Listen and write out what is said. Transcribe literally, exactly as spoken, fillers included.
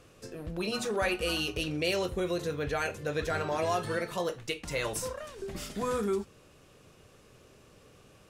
we need to write a, a male equivalent to the vagina, the vagina monologue. We're gonna call it Dick Tales. Woohoo.